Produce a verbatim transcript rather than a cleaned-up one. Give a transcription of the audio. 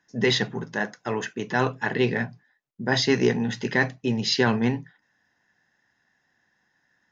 D'ésser portat a l'hospital a Riga, va ser diagnosticat inicialment